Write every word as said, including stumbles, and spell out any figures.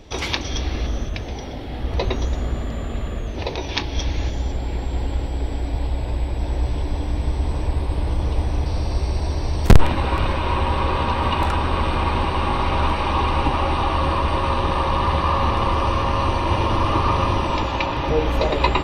Holy fuck.